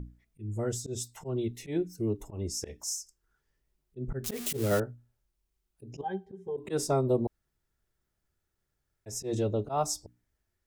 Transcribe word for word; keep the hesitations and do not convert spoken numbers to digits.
in verses twenty-two through twenty-six. In particular, I'd like to focus on the message of the gospel